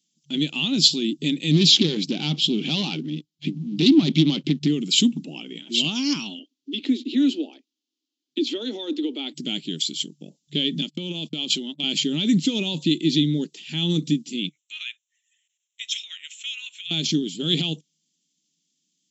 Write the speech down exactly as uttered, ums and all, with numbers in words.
I mean, honestly, and, and this scares the absolute hell out of me. They might be my pick to go to the Super Bowl out of the N F C. Wow. Because here's why. It's very hard to go back-to-back years to the Super Bowl. Okay, now Philadelphia also went last year, and I think Philadelphia is a more talented team. But it's hard. You know, Philadelphia last year was very healthy.